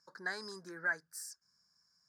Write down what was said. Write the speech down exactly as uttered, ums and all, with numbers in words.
na im e dey write.